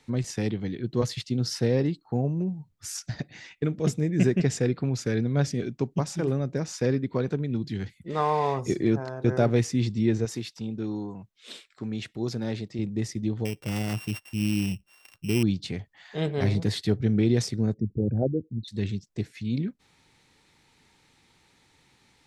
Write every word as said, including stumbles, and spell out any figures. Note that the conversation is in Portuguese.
Mas sério, velho, eu tô assistindo série como. Eu não posso nem dizer que é série como série, né? Mas assim, eu tô parcelando até a série de quarenta minutos, velho. Eu, Nossa, eu, eu cara. tava esses dias assistindo com minha esposa, né? A gente decidiu voltar a assistir The Witcher. A gente Uhum. assistiu a primeira e a segunda temporada antes da gente ter filho.